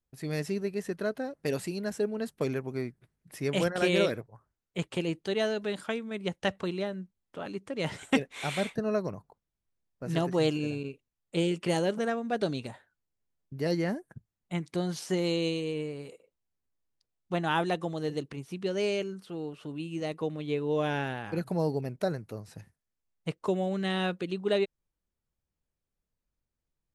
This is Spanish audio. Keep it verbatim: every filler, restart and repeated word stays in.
Si me decís de qué se trata, pero sin hacerme un spoiler, porque si es Es buena la quiero que, ver, po. es que la historia de Oppenheimer ya está spoileada en toda la historia. Mira, aparte no la conozco, para No, serte pues sincera. el, el creador de la bomba atómica. Ya, ya, Entonces, bueno, habla como desde el principio de él, su, su vida, cómo llegó pero es a... como documental entonces. Es como una película